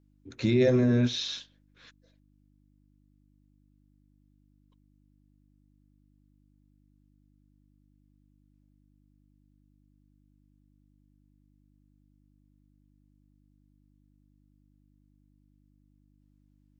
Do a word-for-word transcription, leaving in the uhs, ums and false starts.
pequenas.